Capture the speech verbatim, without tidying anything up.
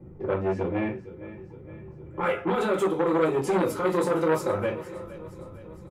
って感じですよね。はい、まあじゃあちょっとこれぐらいで次のやつ回答されてますからね。